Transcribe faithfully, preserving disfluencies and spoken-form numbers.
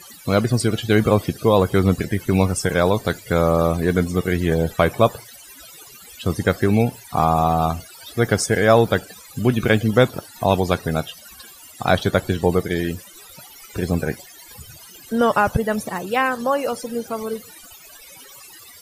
No ja by som si určite vybral fitko, ale keď sme pri tých filmoch a seriáloch, tak uh, jeden z dobrých je Fight Club, čo sa týka filmu. A čo sa týka seriálu, tak buď Breaking Bad, alebo Zaklinač. A ešte taktiež bol dobrý Prison Break. No a pridám sa aj ja, môj osobný favorit